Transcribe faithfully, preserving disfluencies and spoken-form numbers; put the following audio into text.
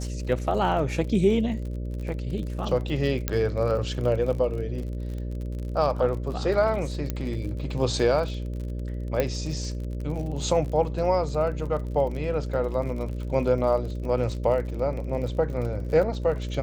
Isso que eu ia falar, o Choque Rei, né? Choque Rei que fala? Choque Rei, é, na, acho que na Arena Barueri. Ah, rapaz, sei lá, não sei o que, que, que você acha, mas se, o São Paulo tem um azar de jogar com o Palmeiras, cara, lá no, quando é na, no Allianz Parque, lá no, no Allianz Parque, não, é Allianz Parque que chama.